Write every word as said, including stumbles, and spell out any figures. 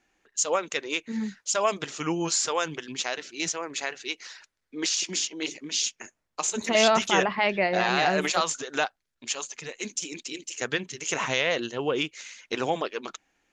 سواء كان ايه، مم. سواء بالفلوس، سواء بالمش عارف ايه، سواء مش عارف ايه. مش مش مش مش اصلا انت مش مش دي هيقف على كده. حاجة يعني آه مش قصدك. قصدي لا، مش قصدي كده. انت انت انت كبنت ليك الحياه اللي هو ايه، اللي هو مك-